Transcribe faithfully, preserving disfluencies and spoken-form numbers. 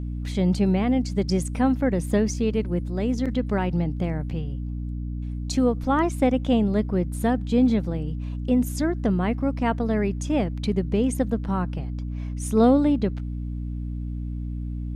To manage the discomfort associated with laser debridement therapy. To apply Ceticaine liquid subgingivally, insert the microcapillary tip to the base of the pocket. Slowly dep-